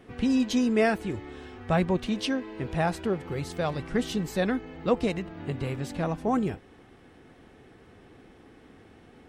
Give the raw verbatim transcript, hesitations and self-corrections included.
P G Matthew, Bible teacher and pastor of Grace Valley Christian Center, located in Davis, California.